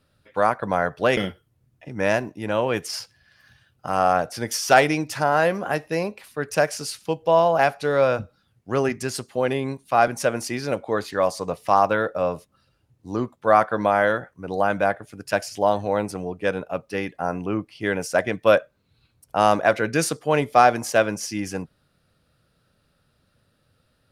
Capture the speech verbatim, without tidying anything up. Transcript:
Brockermeyer. Blake, yeah. Hey man, you know, it's uh, it's an exciting time, I think, for Texas football after a really disappointing five and seven season. Of course, you're also the father of Luke Brockermeyer, middle linebacker for the Texas Longhorns, and we'll get an update on Luke here in a second. But um, after a disappointing five and seven season,